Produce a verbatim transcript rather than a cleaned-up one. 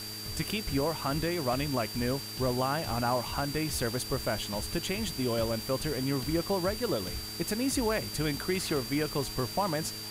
To keep your Hyundai running like new, rely on our Hyundai service professionals to change the oil and filter in your vehicle regularly. It's an easy way to increase your vehicle's performance